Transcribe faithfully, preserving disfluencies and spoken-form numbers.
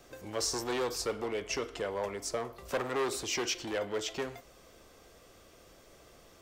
Воссоздается более четкий овал лица, формируются щечки-яблочки.